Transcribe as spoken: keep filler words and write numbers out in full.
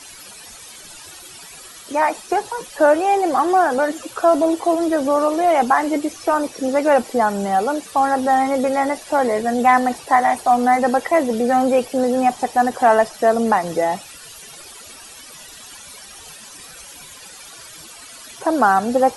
Ya istiyorsan söyleyelim ama böyle çok kalabalık olunca zor oluyor ya. Bence biz şu an ikimize göre planlayalım. Sonra da hani birilerine söyleriz. Hani gelmek isterlerse onlara da bakarız. Biz önce ikimizin yapacaklarını kararlaştıralım bence. Tamam, direkt